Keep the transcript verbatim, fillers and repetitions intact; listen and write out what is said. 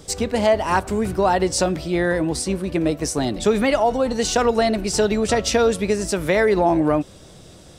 Skip ahead after we've glided some here, and we'll see if we can make this landing. So we've made it all the way to the shuttle landing facility, which I chose because it's a very long run.